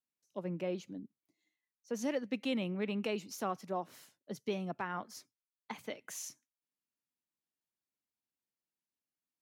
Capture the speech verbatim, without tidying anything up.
of engagement. So as I said at the beginning, really engagement started off as being about ethics.